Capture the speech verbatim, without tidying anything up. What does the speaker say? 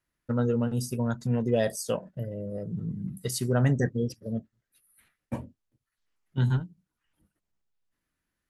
romanzo umanistico un attimino diverso, ehm, e sicuramente riesco. Mhm.